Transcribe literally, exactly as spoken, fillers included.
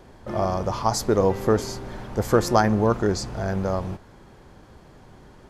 Uh, the hospital, first, the first line workers, and um,